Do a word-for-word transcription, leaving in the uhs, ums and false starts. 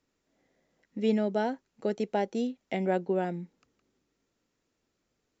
Vinoba Gottipati and Raghuram